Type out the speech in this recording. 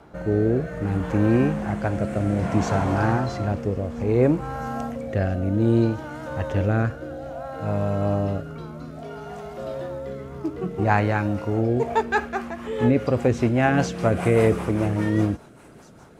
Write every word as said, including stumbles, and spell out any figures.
Aku nanti akan ketemu di sana silaturahim, dan ini adalah uh, yayangku. Ini profesinya sebagai penyanyi.